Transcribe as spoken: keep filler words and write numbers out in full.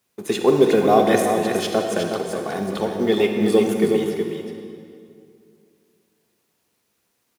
sich unmittelbar westlich des Stadtzentrums auf einem trockengelegten Sumpfgebiet.